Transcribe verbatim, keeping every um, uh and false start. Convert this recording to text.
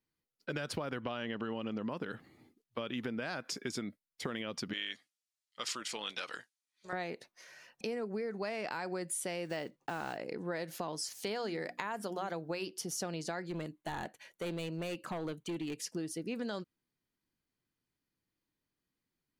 And that's why they're buying everyone and their mother. But even that isn't turning out to be a fruitful endeavor. Right. In a weird way, I would say that uh, Redfall's failure adds a lot of weight to Sony's argument that they may make Call of Duty exclusive, even though